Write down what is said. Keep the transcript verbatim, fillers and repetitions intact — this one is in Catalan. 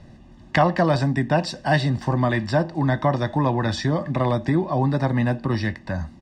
Cal que les entitats hagin formalitzat un acord de col·laboració relatiu a un determinat projecte.